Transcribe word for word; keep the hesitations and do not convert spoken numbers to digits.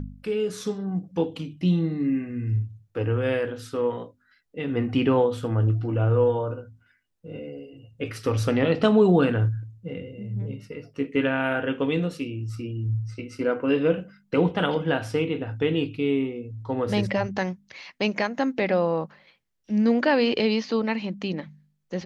que es un poquitín perverso, eh, mentiroso, manipulador, eh, extorsionador. Está muy buena. Eh, Ujú. es- es- te, te la recomiendo si, si, si, si la podés ver. ¿Te gustan a vos las series, las pelis? ¿Qué, cómo es Me eso? encantan, me encantan, pero nunca vi- he visto una argentina.